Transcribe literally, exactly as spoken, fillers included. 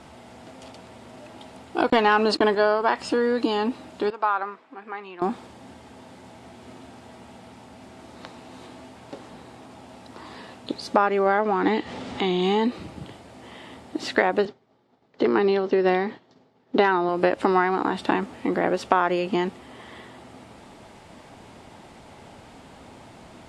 Okay, now I'm just going to go back through again, through the bottom with my needle. Get this body where I want it, and just grab it, dip my needle through there, down a little bit from where I went last time, and grab its body again.